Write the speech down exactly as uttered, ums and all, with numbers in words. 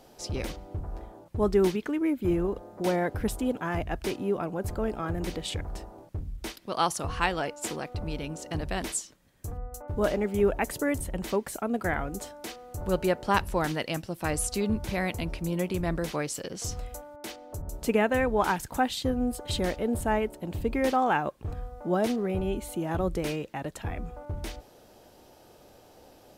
you. We'll do a weekly review where Christy and I update you on what's going on in the district. We'll also highlight select meetings and events. We'll interview experts and folks on the ground. We'll be a platform that amplifies student, parent, and community member voices. Together, we'll ask questions, share insights, and figure it all out, one rainy Seattle day at a time.